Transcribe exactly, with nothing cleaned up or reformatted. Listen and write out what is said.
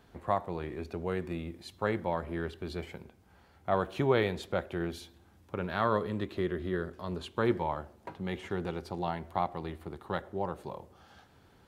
properly is the way the spray bar here is positioned. Our Q A inspectors put an arrow indicator here on the spray bar to make sure that it's aligned properly for the correct water flow.